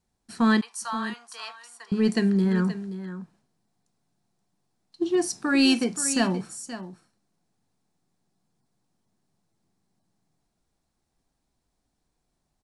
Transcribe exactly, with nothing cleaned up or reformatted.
Find its own depth and rhythm now. Rhythm now. To just breathe, just itself. breathe itself.